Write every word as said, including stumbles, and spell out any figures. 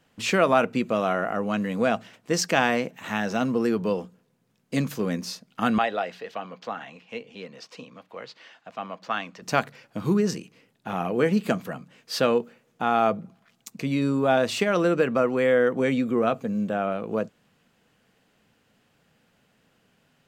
I'm sure a lot of people are, are wondering, well, this guy has unbelievable influence on my life if I'm applying, he, he and his team, of course, if I'm applying to Tuck. Who is he? Uh, where did he come from? So uh, could you uh, share a little bit about where, where you grew up and uh, what